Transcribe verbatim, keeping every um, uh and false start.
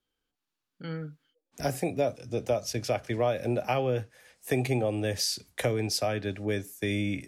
Mm. I think that, that that's exactly right. And our thinking on this coincided with the